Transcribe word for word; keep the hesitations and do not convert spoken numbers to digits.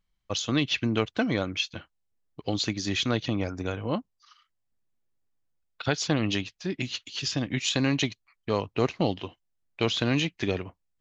Barcelona iki bin dörtte mi gelmişti? on sekiz yaşındayken geldi galiba. Kaç sene önce gitti? İki, iki sene, üç sene önce gitti. Yo, dört mü oldu? Dört sene önce gitti galiba.